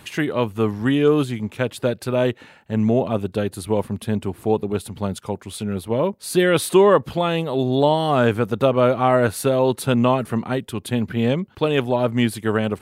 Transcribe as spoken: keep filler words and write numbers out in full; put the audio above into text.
History of the Reels, you can catch that today, and more other dates as well from ten till four at the Western Plains Cultural Centre as well. Sarah Storr playing live at the Dubbo R S L tonight from eight till ten p m. Plenty of live music around, of